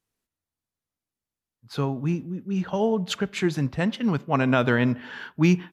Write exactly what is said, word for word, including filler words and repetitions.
So we, we, we hold scriptures in tension with one another, and we